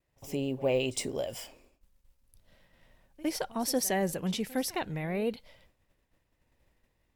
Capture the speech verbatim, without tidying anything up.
healthy way to live. Lisa also says that when she first got married,